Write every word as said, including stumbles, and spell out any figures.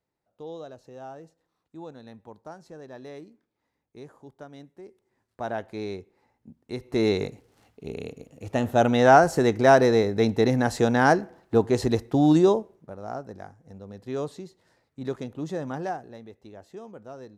todas las edades. Y bueno, la importancia de la ley es justamente para que este, eh, esta enfermedad se declare de, de interés nacional, lo que es el estudio, ¿verdad?, de la endometriosis, y lo que incluye además la, la investigación, ¿verdad?, del,